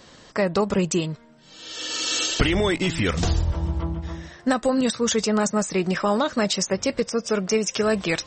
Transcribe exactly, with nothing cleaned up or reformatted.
Добрый день. Прямой эфир. Напомню, слушайте нас на средних волнах на частоте пятьсот сорок девять килогерц.